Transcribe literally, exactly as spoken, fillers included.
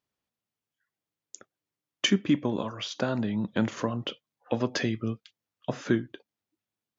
Two people are standing in front of a table of food.